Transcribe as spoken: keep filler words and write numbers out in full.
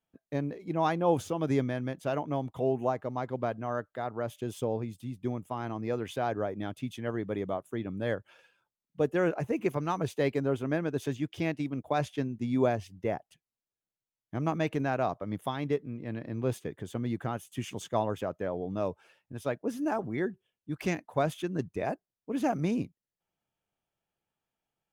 And, you know, I know some of the amendments. I don't know them cold like a Michael Badnarik, God rest his soul. He's he's doing fine on the other side right now, teaching everybody about freedom there. But there, I think if I'm not mistaken, there's an amendment that says you can't even question the U S debt. I'm not making that up. I mean, find it and, and, and list it, because some of you constitutional scholars out there will know. And it's like, wasn't that weird? You can't question the debt? What does that mean?